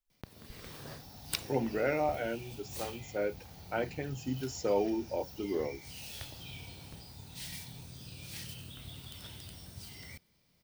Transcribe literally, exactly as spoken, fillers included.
From where I am, the sunset, I can see the soul of the world.